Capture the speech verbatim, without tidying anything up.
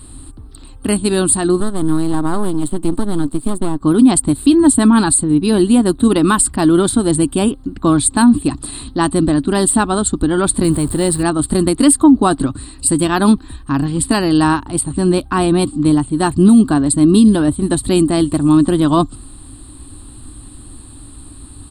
Recibe un saludo de Noela Bau en este tiempo de Noticias de A Coruña. Este fin de semana se vivió el día de octubre más caluroso desde que hay constancia. La temperatura del sábado superó los treinta y tres grados, treinta y tres coma cuatro. Se llegaron a registrar en la estación de A E M E T de la ciudad. Nunca desde mil novecientos treinta el termómetro llegó